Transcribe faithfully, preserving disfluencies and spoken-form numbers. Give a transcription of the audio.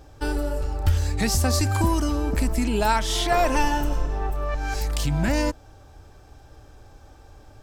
E sta sicuro che ti lascerà chi me